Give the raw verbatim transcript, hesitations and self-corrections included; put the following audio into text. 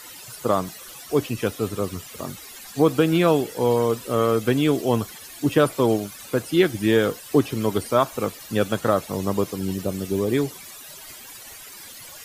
стран. Очень часто из разных стран. Вот Даниил, Даниил, он участвовал в статье, где очень много соавторов, неоднократно он об этом мне недавно говорил.